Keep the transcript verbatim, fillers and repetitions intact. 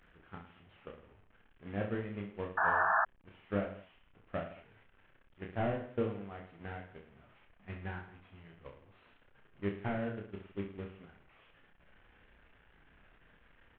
the constant struggle, the never-ending workload, the stress, the pressure. You're tired of feeling like you're not good enough and not reaching your goals. You're tired of the sleepless nights.